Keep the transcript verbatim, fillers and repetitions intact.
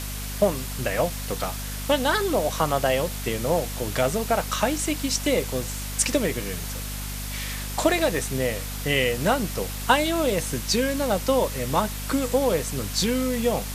本だよとか、これ何のお花だよっていうのをこう画像から解析してこう突き止めてくれるんですよ。これがですね、えー、なんと アイオーエスじゅうなな と、えー、マックオーエス のじゅうよん